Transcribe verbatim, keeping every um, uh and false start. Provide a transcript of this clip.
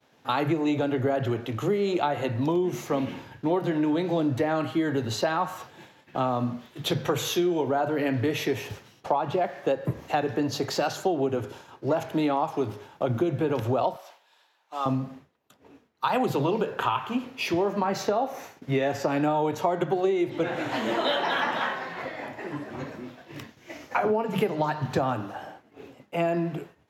Ivy League undergraduate degree. I had moved from northern New England down here to the South um, to pursue a rather ambitious project that, had it been successful, would have left me off with a good bit of wealth. Um, I was a little bit cocky, sure of myself. Yes, I know, it's hard to believe, but I wanted to get a lot done. And